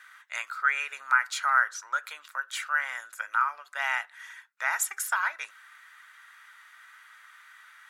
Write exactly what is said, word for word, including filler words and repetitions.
and creating my charts, looking for trends and all of that. That's exciting.